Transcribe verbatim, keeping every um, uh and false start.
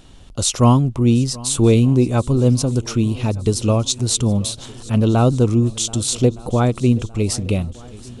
A strong breeze swaying the upper limbs of the tree had dislodged the stones and allowed the roots to slip quietly into place again.